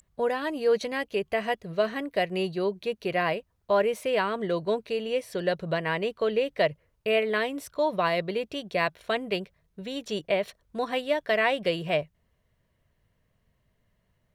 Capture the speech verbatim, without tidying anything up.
उड़ान योजना के तहत वहन करने योग्य किराए और इसे आम लोगों के लिए सुलभ बनाने को लेकर एयरलाइंस को viability gap funding we ji F मुहैया कराई गई है।